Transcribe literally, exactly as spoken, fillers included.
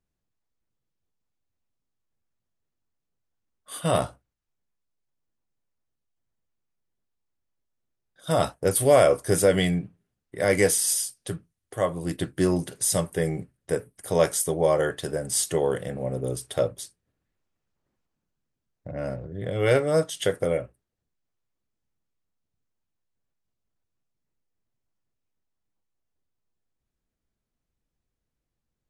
Huh. Huh. That's wild. Because I mean, I guess to probably to build something that collects the water to then store in one of those tubs. Uh, yeah, well, let's check that out.